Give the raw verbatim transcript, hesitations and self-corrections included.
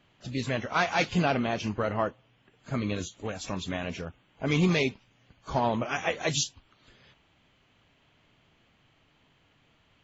to be his manager. I, I cannot imagine Bret Hart coming in as Lance Storm's manager. I mean, he may call him, but I, I just